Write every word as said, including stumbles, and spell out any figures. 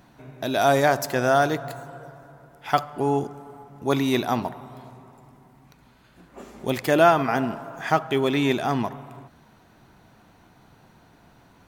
الآيات كذلك حق ولي الأمر، والكلام عن حق ولي الأمر